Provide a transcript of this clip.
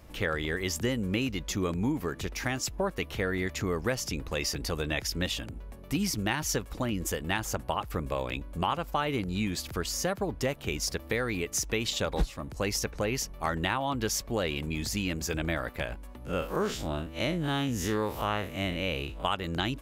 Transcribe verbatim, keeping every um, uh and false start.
Carrier is then mated to a mover to transport the carrier to a resting place until the next mission. These massive planes that NASA bought from Boeing, modified and used for several decades to ferry its space shuttles from place to place, are now on display in museums in America. The first one, N nine oh five N A, bought in nineteen